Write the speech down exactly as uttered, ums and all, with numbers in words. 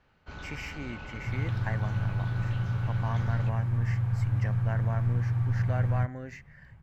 Çeşit çeşit hayvanlar varmış. Papağanlar varmış, sincaplar varmış, kuşlar varmış.